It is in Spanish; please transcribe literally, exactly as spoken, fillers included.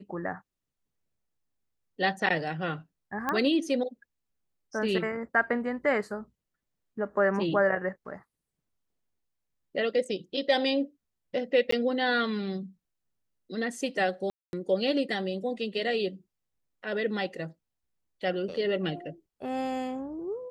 película. La saga, ajá. Ajá. Buenísimo. Entonces, sí. Está pendiente eso. Lo podemos sí. cuadrar después. Claro que sí. Y también este, tengo una, una cita con, con él y también con quien quiera ir a ver Minecraft. Charlotte quiere ver Minecraft. Eh,